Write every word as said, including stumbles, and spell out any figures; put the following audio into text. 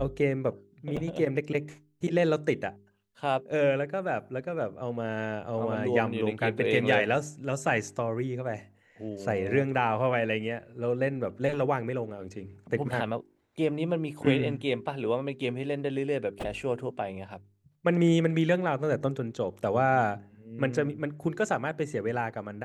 เอาเกมแบบมินิเกมเล็กๆที่เล่นแล้วติดอ่ะครับเออแล้วก็แบบแล้วก็แบบเอามาเอามายำรวมกันเป็นเกมใหญ่แล้วแล้วใส่สตอรี่เข้าไปใส่เรื่องราวเข้าไปอะไรเงี้ยแล้วเล่นแบบเล่นระว่างไม่ลงอ่ะจริงๆผมถามว่าเกมนี้มันมีเควสเอ็นเกมป่ะหรือว่ามันเป็นเกมให้เล่นได้เรื่อยๆแบบแคชชวลทั่วไปเงี้ยครับมันมีมันมีเรื่องราวตั้งแต่ต้นจนจบแต่ว่ามันจะมันคุณก็สามารถไปเสียเวลากับมัน